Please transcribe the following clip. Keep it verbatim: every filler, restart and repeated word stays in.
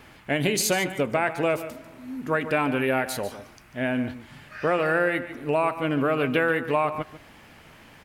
and he sank the back left right down to the axle. And Brother Eric Lockman and Brother Derek Lockman